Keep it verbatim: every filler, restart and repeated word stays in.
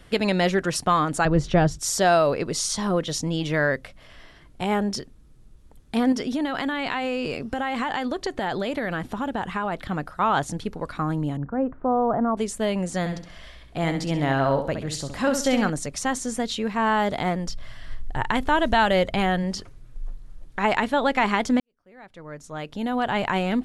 giving a measured response. I was just so, it was so just knee-jerk. And, and you know, and I, I but I had I looked at that later and I thought about how I'd come across, and people were calling me ungrateful and all these things. And, and you know, but you're still coasting on the successes that you had. And I thought about it, and I, I felt like I had to make it clear afterwards, like, you know what, I, I am